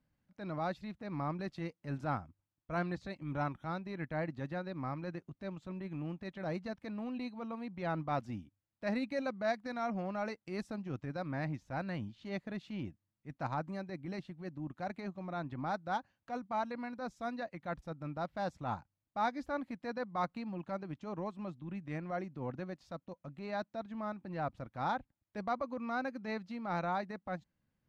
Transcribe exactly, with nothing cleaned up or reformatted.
ਤੇ ਨਵਾਜ਼ ਸ਼ਰੀਫ ਦੇ ਮਾਮਲੇ 'ਚ ਇਲਜ਼ਾਮ। ਪ੍ਰਾਈਮ ਮਿਨਿਸਟਰ ਇਮਰਾਨ ਖਾਨ ਦੀ ਰਿਟਾਇਰਡ ਜੱਜਾਂ ਦੇ ਮਾਮਲੇ ਦੇ ਉੱਤੇ ਮੁਸਲਿਮ ਲੀਗ ਨੂਨ ਤੇ ਚੜਾਈ, ਜਦਕਿ ਨੂਨ ਲੀਗ ਵੱਲੋਂ ਵੀ ਬਿਆਨਬਾਜ਼ੀ। ਤਹਿਰੀਕੇ ਲਬੈਕ ਦੇ ਨਾਲ ਹੋਣ ਵਾਲੇ ਇਸ ਸਮਝੌਤੇ ਦਾ ਮੈਂ ਹਿੱਸਾ ਨਹੀਂ, ਸ਼ੇਖ ਰਸ਼ੀਦ। ਇਤਿਹਾਦੀਆਂ ਦੇ ਗਿਲੇ ਸ਼ਿਕਵੇ ਦੂਰ ਕਰਕੇ ਹੁਕਮਰਾਨ ਜਮਾਤ ਦਾ ਕੱਲ ਪਾਰਲੀਮੈਂਟ ਦਾ ਸਾਂਝਾ ਇਕੱਠ ਸੱਦਣ ਦਾ ਫੈਸਲਾ। ਪਾਕਿਸਤਾਨ ਖਿੱਤੇ ਦੇ ਬਾਕੀ ਮੁਲਕਾਂ ਦੇ ਵਿੱਚੋਂ ਰੋਜ਼ ਮਜ਼ਦੂਰੀ ਦੇਣ ਵਾਲੀ ਦੌੜ ਦੇ ਵਿੱਚ ਸਭ ਤੋਂ ਅੱਗੇ ਆ ਤਰਜਮਾਨ ਪੰਜਾਬ ਸਰਕਾਰ ਤੇ ਬਾਬਾ ਗੁਰੂ ਨਾਨਕ ਦੇਵ ਜੀ ਮਹਾਰਾਜ ਦੇ ਪੰਜ